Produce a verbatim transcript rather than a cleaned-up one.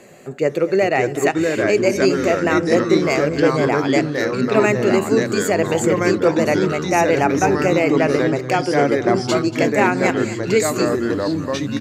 Pietro Clerenza e dell'Interland Ateneo in generale. L'incremento dei furti sarebbe servito per alimentare la bancarella del mercato delle pulci di Catania, gestita